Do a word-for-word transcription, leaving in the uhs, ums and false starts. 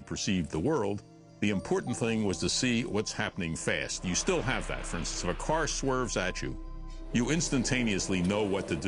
perceived the world, the important thing was to see what's happening fast. You still have that. For instance, if a car swerves at you, you instantaneously know what to do.